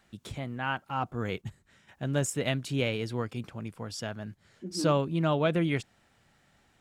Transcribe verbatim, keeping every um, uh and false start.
You cannot operate unless the M T A is working twenty-four seven. Mm-hmm. So, you know, whether you're